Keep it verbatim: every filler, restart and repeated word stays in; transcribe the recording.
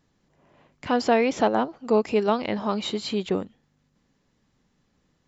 Kamsari Salam Goh Kheng Long and Huang Shiqi Joan